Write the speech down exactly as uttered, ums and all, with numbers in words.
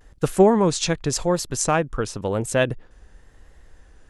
The foremost checked his horse beside Percival and said,